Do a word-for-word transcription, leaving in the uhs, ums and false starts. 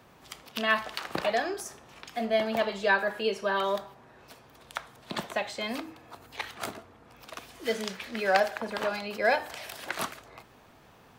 math items. And then we have a geography as well section. This is Europe because we're going to Europe.